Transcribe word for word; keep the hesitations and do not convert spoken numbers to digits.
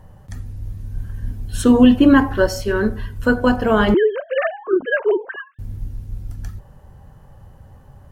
Su última actuación fue cuatro años después.